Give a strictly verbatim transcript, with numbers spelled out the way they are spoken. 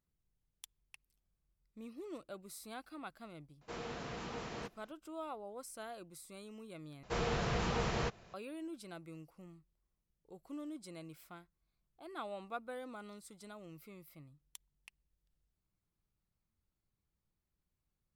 Mihunu abusua kamakama bi. Nipa dodoɔ a wɔwɔ saa abusua yi mu yɛ mmiɛnsa. Ɔyere no gyina benkum, okunu no gyina nifa, ɛna wɔn babarima no nso gyina wɔn mfimfini.